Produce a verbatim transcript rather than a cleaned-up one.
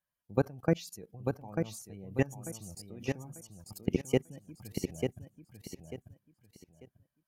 В этом качестве он в этом качестве свои обязанности настойчиво, авторитетно и профессионально.